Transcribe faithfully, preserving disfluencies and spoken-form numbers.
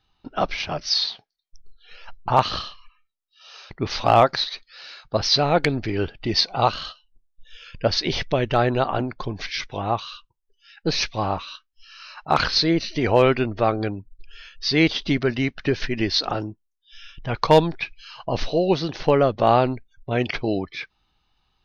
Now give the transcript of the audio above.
Absatz. Ach, du fragst, was sagen will dies Ach, das ich bei deiner Ankunft sprach? Es sprach: Ach, seht die holden Wangen, seht die beliebte Phyllis an, da kommt auf rosenvoller Bahn mein Tod.